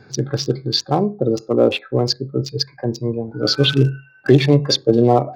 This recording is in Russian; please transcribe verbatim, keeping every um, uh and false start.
Представители стран, предоставляющих воинский и полицейский контингент, заслушали брифинг господина